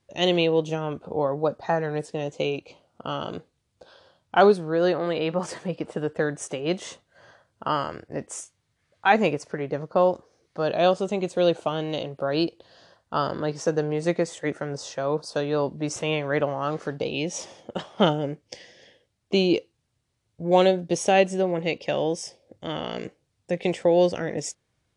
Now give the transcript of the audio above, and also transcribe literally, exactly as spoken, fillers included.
enemy will jump or what pattern it's going to take. Um, I was really only able to make it to the third stage. Um, it's, I think it's pretty difficult, but I also think it's really fun and bright. Um, like I said, the music is straight from the show, so you'll be singing right along for days. um, the one of, besides the one hit kills, um, the controls aren't as